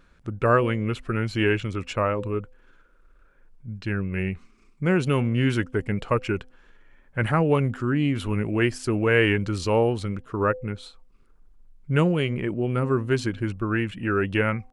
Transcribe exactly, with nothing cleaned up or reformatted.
The darling mispronunciations of childhood. Dear me, there is no music that can touch it, and how one grieves when it wastes away and dissolves into correctness, knowing it will never visit his bereaved ear again.